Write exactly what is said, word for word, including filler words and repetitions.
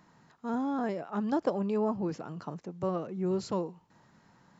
ah I'm not the only one who is uncomfortable you also